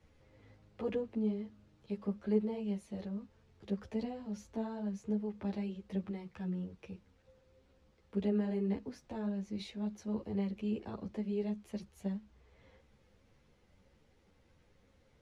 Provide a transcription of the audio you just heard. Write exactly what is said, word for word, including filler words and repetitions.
Podobně jako klidné jezero, do kterého stále znovu padají drobné kamínky. Budeme-li neustále zvyšovat svou energii a otevírat srdce,